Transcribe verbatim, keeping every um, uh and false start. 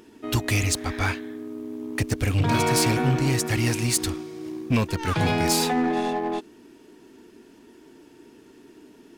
Tú que eres papá, que te preguntaste si algún día estarías listo, no te preocupes.